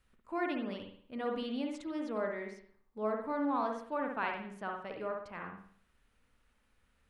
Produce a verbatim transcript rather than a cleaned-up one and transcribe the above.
Accordingly, in obedience to his orders, Lord Cornwallis fortified himself at Yorktown.